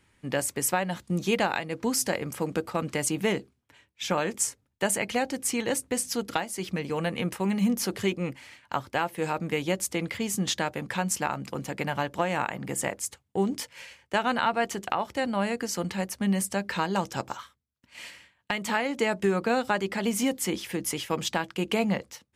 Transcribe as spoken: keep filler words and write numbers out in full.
dass bis Weihnachten jeder eine Boosterimpfung bekommt, der sie will. Scholz: Das erklärte Ziel ist, bis zu dreißig Millionen Impfungen hinzukriegen. Auch dafür haben wir jetzt den Krisenstab im Kanzleramt unter General Breuer eingesetzt. Und daran arbeitet auch der neue Gesundheitsminister Karl Lauterbach. Ein Teil der Bürger radikalisiert sich, fühlt sich vom Staat gegängelt.